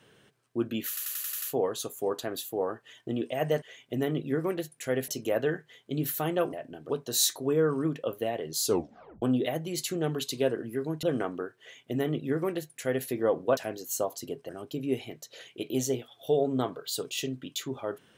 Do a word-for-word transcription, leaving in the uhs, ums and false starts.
would be four, so four times four. Then you add that, and then you're going to try to together, and you find out that number, what the square root of that is. So when you add these two numbers together, you're going to their number, and then you're going to try to figure out what times itself to get there. And I'll give you a hint. It is a whole number, so it shouldn't be too hard.